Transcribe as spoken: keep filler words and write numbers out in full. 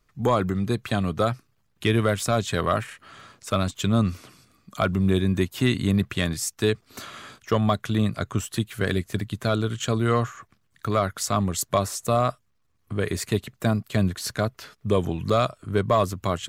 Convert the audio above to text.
Bu albümde piyanoda Geri Versace var. Sanatçının albümlerindeki yeni piyanisti. John McLean akustik ve elektrik gitarları çalıyor. Clark Summers basta ve eski ekipten Kendrick Scott davulda ve bazı parçalar